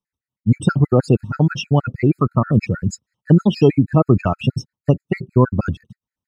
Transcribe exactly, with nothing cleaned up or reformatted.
You tell Progressive how much you want to pay for car insurance, and they'll show you coverage options that fit your budget.